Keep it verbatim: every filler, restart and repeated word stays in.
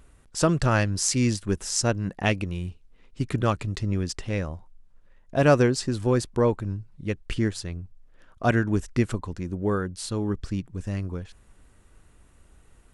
Sometimes, seized with sudden agony, he could not continue his tale. At others, his voice broken, yet piercing, uttered with difficulty the words so replete with anguish.